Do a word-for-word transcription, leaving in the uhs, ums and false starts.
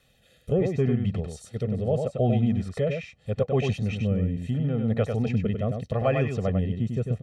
про историю Битлз, который назывался All You Need Is Cash. Это очень смешной фильм, мне кажется, он очень британский, провалился в Америке, естественно.